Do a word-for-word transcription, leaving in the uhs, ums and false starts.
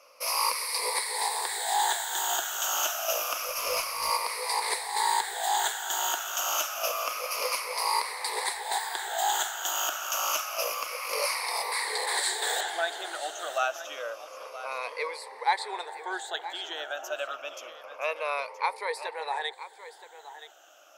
When I came to Ultra last year, uh, it was actually one of the first like D J events I'd ever been to. And uh, after I stepped out of the Heineken, after I stepped out of the Heineken.